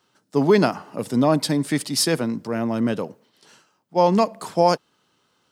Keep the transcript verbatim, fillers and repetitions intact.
the winner of the nineteen fifty-seven Brownlow Medal. While not quite